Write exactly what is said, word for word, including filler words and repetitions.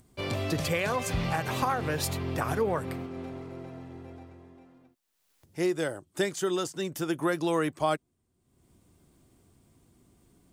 Details at harvest dot org. Hey there. Thanks for listening to the Greg Laurie podcast.